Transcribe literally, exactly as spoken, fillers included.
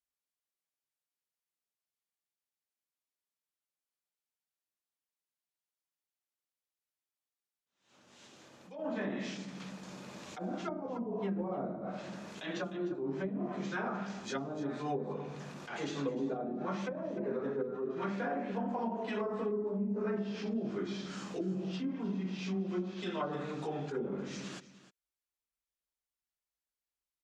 Bom, gente, a gente vai falar um pouquinho agora. A gente já analisou os fenômenos, né? Já analisou a questão da umidade atmosférica, da temperatura atmosférica, e vamos falar um pouquinho agora sobre o ocorrência das chuvas, ou os tipos de chuvas que nós encontramos.